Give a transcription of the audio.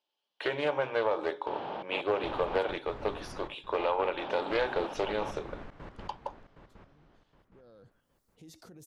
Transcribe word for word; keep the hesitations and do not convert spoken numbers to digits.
Kenya mendebaldeko Migori konderriko tokizkokiko laborari taldeak altzorian zeuden. His criticism